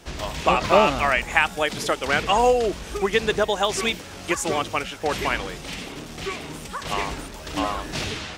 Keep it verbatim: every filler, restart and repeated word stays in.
Oh, Bob, Bob. Uh. All right, half life to start the round. Oh, we're getting the double hell sweep. Gets the launch punish forward finally. Um, um,